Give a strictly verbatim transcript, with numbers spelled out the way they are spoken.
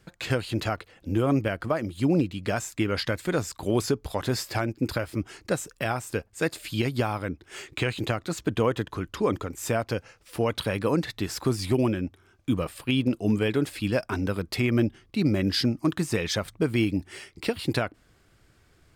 Kirchentag Nürnberg war im Juni die Gastgeberstadt für das große Protestantentreffen, das erste seit vier Jahren. Kirchentag, das bedeutet Kultur und Konzerte, Vorträge und Diskussionen über Frieden, Umwelt und viele andere Themen, die Menschen und Gesellschaft bewegen. Kirchentag